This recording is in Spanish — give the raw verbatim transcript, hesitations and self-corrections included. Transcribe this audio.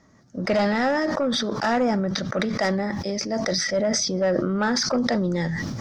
Granada con su área metropolitana es la tercera ciudad más contaminada.